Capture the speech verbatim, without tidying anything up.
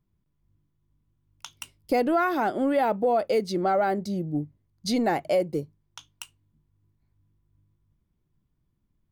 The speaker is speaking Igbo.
Kedu aha nri abụọ eji mara ndị Igbo: ji na ede?